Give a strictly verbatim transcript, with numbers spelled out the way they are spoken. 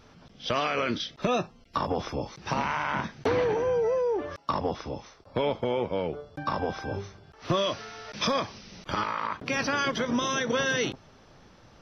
Silence. Huh. Aberforth. Pa. Aberforth. Ho ho ho. Aberforth. Huh. Huh. Pa. Get out of my way.